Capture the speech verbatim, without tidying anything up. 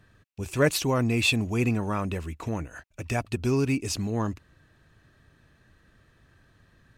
With threats to our nation waiting around every corner, adaptability is more important.